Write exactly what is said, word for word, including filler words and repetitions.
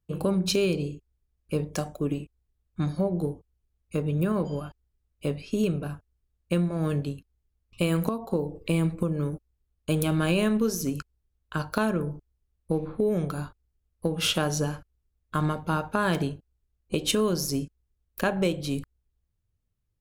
nk'omuceeri, ebitakuri, muhogo, ebinyobwa, ebihimba, emondi, enkoko, empunu, enyama y'embuzi, akaro, obuhunga, obushaza, amapapari, ekyozi, cabbage.